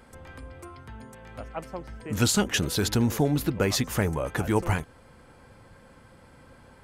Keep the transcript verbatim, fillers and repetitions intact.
The suction system forms the basic framework of your practice.